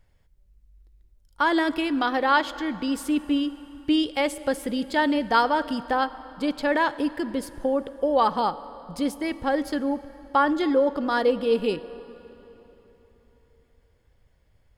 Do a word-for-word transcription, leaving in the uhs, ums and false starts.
हालां के महाराश्ट्र डी.सी.पी. पी.ऐस्स. पसरीचा ने दा‌ह्‌वा कीता जे छड़ा इक बिसफोट होआ हा, जिसदे फलसरूप पंज लोक मारे गे हे।